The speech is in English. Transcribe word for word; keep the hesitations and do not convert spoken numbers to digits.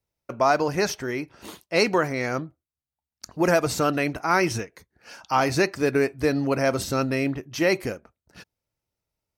Bible history, Abraham would have a son named Isaac. Isaac then would have a son named Jacob.